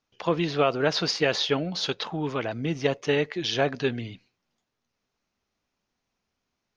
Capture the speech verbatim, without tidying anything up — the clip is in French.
Le siège provisoire de l'association se trouve à la médiathèque Jacques-Demy.